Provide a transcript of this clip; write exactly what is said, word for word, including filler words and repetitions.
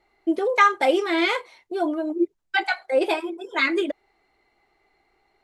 Trúng trăm tỷ mà, ví dụ mình trăm tỷ thì anh biết làm gì đâu.